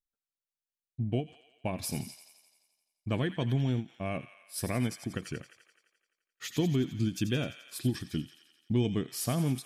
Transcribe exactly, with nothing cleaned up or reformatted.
Боб Парсон. Давай подумаем о сраной скукоте. Что бы для тебя, слушатель, было бы самым